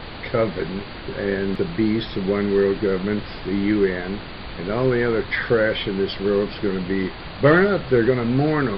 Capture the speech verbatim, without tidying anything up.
coven and the beast, the one world government, the U N, and all the other trash in this world is going to be burned up. They're going to mourn them.